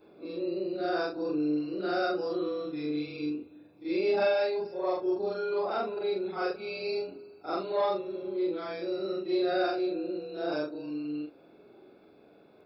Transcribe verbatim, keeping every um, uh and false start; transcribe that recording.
إنا كنا منذرين فيها يفرق كل أمر حكيم أمرا من عندنا إنا كنا